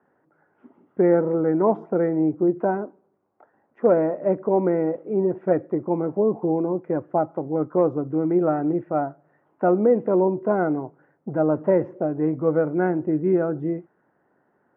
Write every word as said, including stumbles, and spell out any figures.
per le nostre iniquità, cioè è come, in effetti, come qualcuno che ha fatto qualcosa duemila anni fa, talmente lontano dalla testa dei governanti di oggi,